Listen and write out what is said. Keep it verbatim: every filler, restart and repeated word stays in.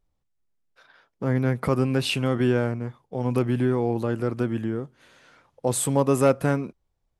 Aynen, kadın da Shinobi yani. Onu da biliyor, o olayları da biliyor. Asuma da zaten